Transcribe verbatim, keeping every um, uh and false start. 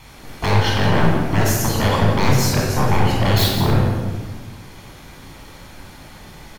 lässt sich auch im Prozess auch nicht ausholen.